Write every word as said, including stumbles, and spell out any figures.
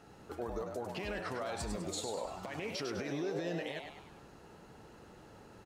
or the organic horizon of the soil. By nature, they live in